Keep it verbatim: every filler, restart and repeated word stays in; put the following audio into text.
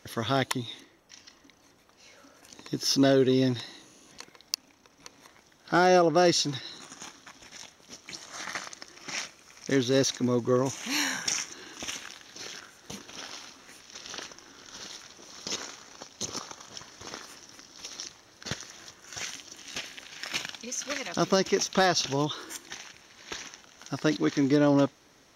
for hiking. It's snowed in. High elevation. There's the Eskimo girl. It's wet up I think it's passable. I think we can get on up